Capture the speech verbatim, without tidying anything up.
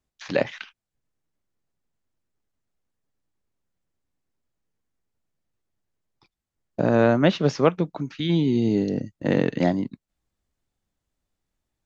في الاخر. آه ماشي، بس برضو يكون في آه يعني